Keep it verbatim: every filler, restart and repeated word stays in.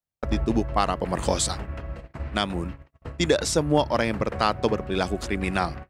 di tubuh para pemerkosa. Namun, tidak semua orang yang bertato berperilaku kriminal.